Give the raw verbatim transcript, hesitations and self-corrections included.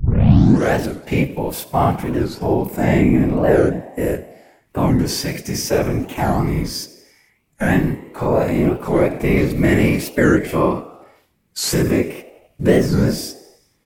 Random people sponsored this whole thing and let it going to sixty-seven counties and you know, collecting as many spiritual, civic, business